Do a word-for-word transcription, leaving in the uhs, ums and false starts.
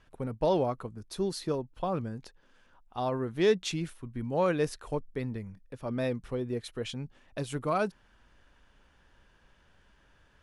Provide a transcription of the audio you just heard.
When a bulwark of the Tulse Hill Parliament, our revered chief would be more or less court-bending, if I may employ the expression, as regards